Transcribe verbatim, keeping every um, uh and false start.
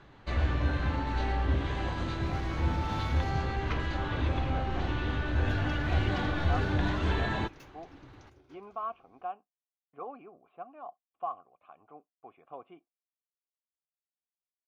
阴巴醇干，揉以五香料，放入坛中，不许透气。